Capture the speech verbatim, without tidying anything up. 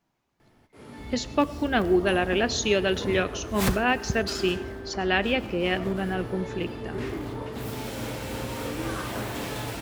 És poc coneguda la relació dels llocs on va exercir Salari Aquea durant el conflicte.